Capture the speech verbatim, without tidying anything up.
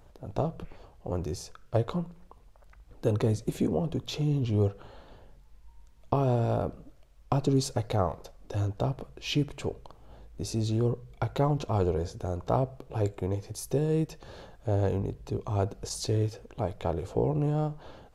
and tap on this icon. Then guys, if you want to change your uh, address account, then tap ship to. This is your account address, then tap like United States. Uh, you need to add a state like California,